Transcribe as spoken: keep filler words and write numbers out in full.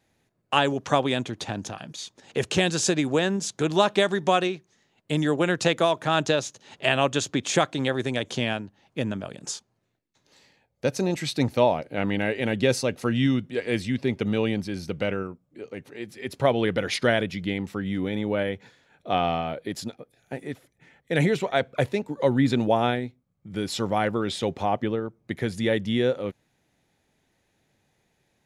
I will probably enter ten times. If Kansas City wins, good luck, everybody, in your winner-take-all contest, and I'll just be chucking everything I can in the millions. That's an interesting thought. I mean, I, and I guess like for you, as you think the millions is the better, like it's it's probably a better strategy game for you anyway. Uh, it's not, it, and here's what I, I think a reason why the Survivor is so popular, because the idea of